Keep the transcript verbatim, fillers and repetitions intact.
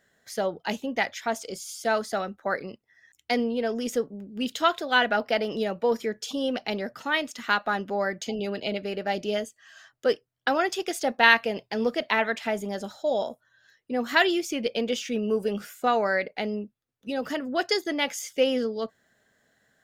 So I think that trust is so, so important. And, you know, Lisa, we've talked a lot about getting, you know, both your team and your clients to hop on board to new and innovative ideas. But I want to take a step back and, and look at advertising as a whole. You know, how do you see the industry moving forward? And, you know, kind of what does the next phase look like?